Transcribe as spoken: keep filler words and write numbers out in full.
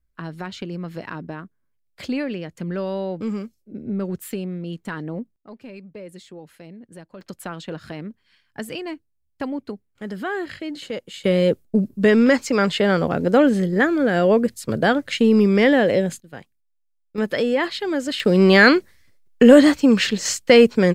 האהבה של אמא ואבא, clearly אתם לא mm-hmm. מרוצים מאיתנו, אוקיי, באיזשהו אופן, זה הכל תוצר שלכם, אז הנה, תמותו. הדבר היחיד ש, שהוא באמת סימן שאלה נורא גדול, זה למה להרוג את סמדר כשהיא ממילא על ערש דווי. זאת אומרת, היה שם איזשהו עניין, לא יודעת אם של סטייטמנט,